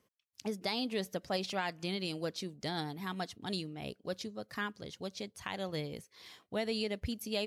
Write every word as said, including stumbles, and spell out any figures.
It's dangerous to place your identity in what you've done, how much money you make, what you've accomplished, what your title is, whether you're the P T A